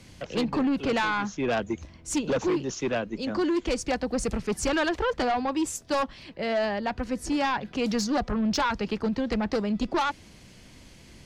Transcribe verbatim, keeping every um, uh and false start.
in colui che la sì, la in, cui, si in colui che ha espiato queste profezie. Allora, l'altra volta avevamo visto eh, la profezia che Gesù ha pronunciato e che è contenuta in Matteo ventiquattro,